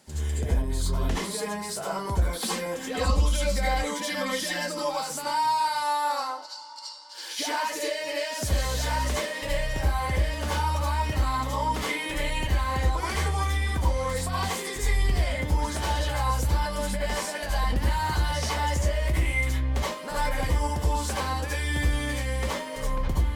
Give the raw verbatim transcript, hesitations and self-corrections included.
Я не сломлюсь, я не стану как все. Я лучше сгорю, чем исчезну во снах. Счастье не свет, счастье не рай. Это война внутри меня. Я вырву его и спасти сильней. Пусть даже останусь без этого дня. Счастье крик, нагоню пустоты.